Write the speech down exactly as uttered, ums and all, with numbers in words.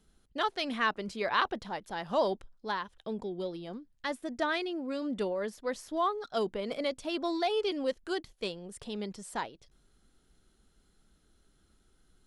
Nothing happened to your appetites, I hope, laughed Uncle William, as the dining room doors were swung open and a table laden with good things came into sight.